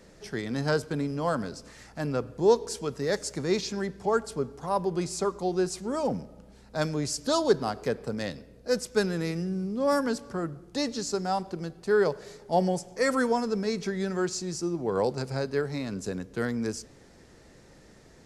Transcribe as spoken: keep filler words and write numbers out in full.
tree, and it has been enormous. And the books with the excavation reports would probably circle this room, and we still would not get them in. It's been an enormous, prodigious amount of material. Almost every one of the major universities of the world have had their hands in it during this